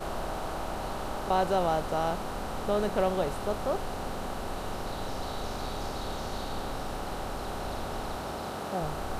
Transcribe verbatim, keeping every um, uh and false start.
맞아, 맞아. 너는 그런 거 있어, 또? 어.